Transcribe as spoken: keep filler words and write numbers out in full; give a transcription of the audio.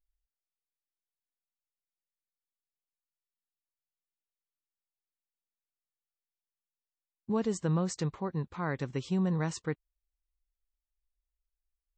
What is the most important part of the human respiratory